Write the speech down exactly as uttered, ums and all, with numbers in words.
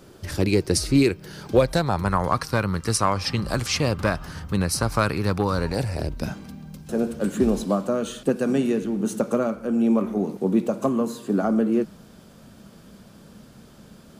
خلية تسفير، وتم منع أكثر من تسعة وعشرين ألف شاب من السفر إلى بؤر الإرهاب. سنة ألفين وسبعة عشر تتميز باستقرار أمني ملحوظ وبتقلص في العمليات